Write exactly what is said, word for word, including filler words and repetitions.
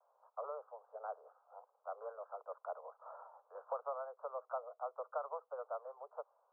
Hablo de funcionarios, ¿eh? También los altos cargos. El esfuerzo lo han hecho los car- altos cargos, pero también muchos